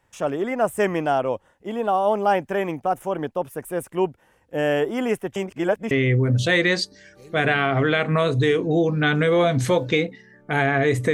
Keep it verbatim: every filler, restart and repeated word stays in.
šali ili na seminaru, ili na online training platformi Top Success Club, eh, ili ste de Buenos Aires para hablarnos de un nuevo enfoque a este